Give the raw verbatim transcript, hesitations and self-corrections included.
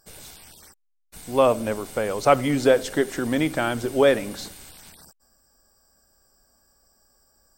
Love never fails. I've used that scripture many times at weddings.